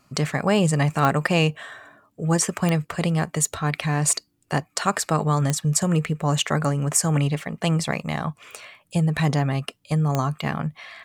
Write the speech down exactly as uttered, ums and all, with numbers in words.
different ways. And I thought, okay, what's the point of putting out this podcast that talks about wellness when so many people are struggling with so many different things right now in the pandemic, in the lockdown?